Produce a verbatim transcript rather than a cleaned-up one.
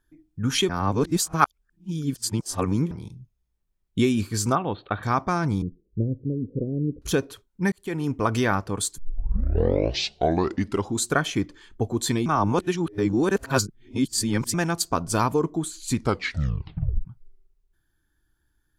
duše návod je stávají vcný salmíní. Jejich znalost a chápání nás mají chránit před nechtěným plagiátorstvím. Ale i trochu strašit, pokud si nejmám odžutej úredkaz, již si jem chceme nacpat závorku s citačním.